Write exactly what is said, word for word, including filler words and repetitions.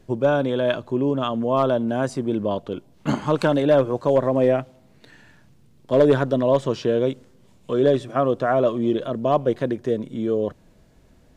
hubani la ya'kuluna amwala an-nas bil batil halkan ilaahay wuxuu ka waramayaa qoladii hadda naloo soo sheegay oo ilaahay subhanahu wa ta'ala uu yiri arbaab bay ka dhigteen iyo